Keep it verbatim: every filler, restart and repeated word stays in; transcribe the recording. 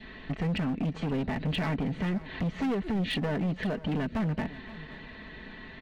增长预计为 百分之二点三， 比四月份时的预测低了半个百分点。